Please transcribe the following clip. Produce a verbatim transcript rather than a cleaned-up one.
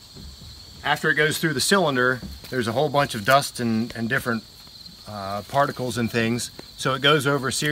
After it goes through the cylinder, there's a whole bunch of dust and, and different uh, particles and things. So it goes over a series